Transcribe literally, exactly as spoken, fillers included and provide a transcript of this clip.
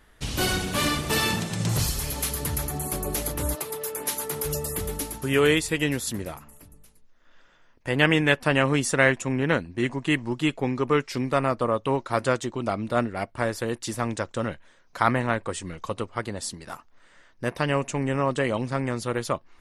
브이오에이 세계뉴스입니다. 베냐민 네타냐후 이스라엘 총리는 미국이 무기 공급을 중단하더라도 가자지구 남단 라파에서의 지상작전을 감행할 것임을 거듭 확인했습니다. 네타냐후 총리는 어제 영상연설에서